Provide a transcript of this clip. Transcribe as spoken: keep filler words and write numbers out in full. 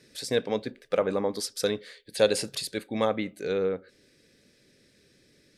přesně nepamatuji ty pravidla, mám to sepsaný, že třeba deset příspěvků má být uh,